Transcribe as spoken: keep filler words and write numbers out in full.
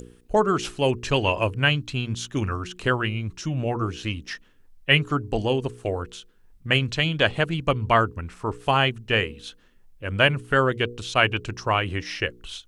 Porter's flotilla of nineteen schooners carrying two mortars each, anchored below the forts, maintained a heavy bombardment for five days, and then Farragut decided to try his ships.